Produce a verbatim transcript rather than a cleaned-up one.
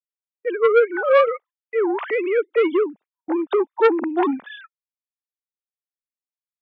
El gobernador Eugenio Tello, junto con Mons.